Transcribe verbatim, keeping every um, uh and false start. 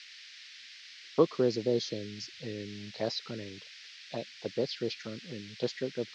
Book reservations in Gasconade at the best restaurant in District of